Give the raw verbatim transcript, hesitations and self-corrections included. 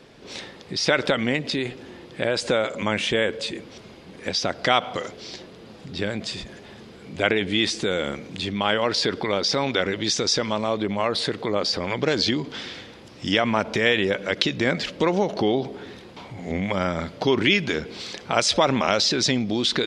E certamente esta manchete, essa capa, diante da revista de maior circulação, da revista semanal de maior circulação no Brasil, e a matéria aqui dentro provocou uma corrida às farmácias em busca